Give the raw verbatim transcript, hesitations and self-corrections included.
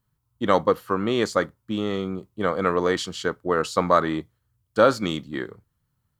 You know, but for me, it's like being, you know, in a relationship where somebody does need you,